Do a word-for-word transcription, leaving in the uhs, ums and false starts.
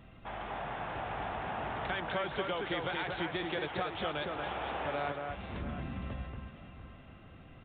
Came close to goalkeeper, actually did get a touch on it. But, uh,